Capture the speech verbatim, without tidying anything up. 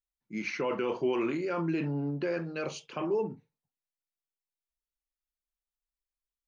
Isio dy holi am Lundain ers talwm.